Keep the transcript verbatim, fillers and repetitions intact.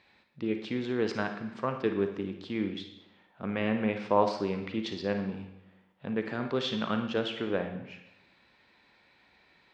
The accuser is not confronted with the accused. A man may falsely impeach his enemy and accomplish an unjust revenge.